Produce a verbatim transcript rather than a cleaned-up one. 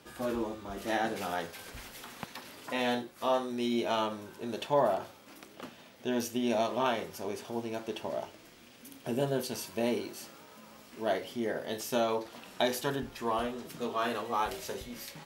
a photo of my dad and I. And on the um, in the Torah, there's the uh, lions always holding up the Torah, and then there's this vase right here. And so I started drawing the lion a lot, and so he's